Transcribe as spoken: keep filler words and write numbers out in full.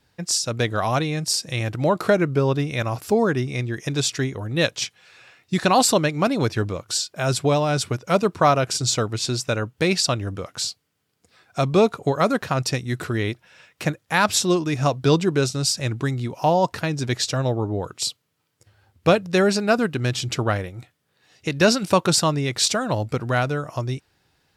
a bigger audience, and more credibility and authority in your industry or niche. You can also make money with your books, as well as with other products and services that are based on your books. A book or other content you create can absolutely help build your business and bring you all kinds of external rewards. But there is another dimension to writing. It doesn't focus on the external, but rather on the